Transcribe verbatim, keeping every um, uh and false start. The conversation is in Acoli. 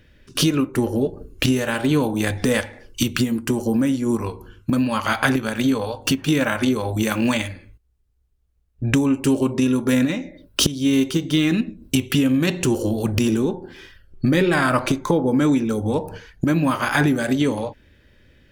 kilo tuku pyera aryo wiya adek i piem tuku me Euro me mwaka alip aryo ki pyera aryo wiya ang'wen. Dul tuku odilo bene kiye ki gin i piem me tuku odilo me laro kikobo me wi lobo me mwaka alip aryo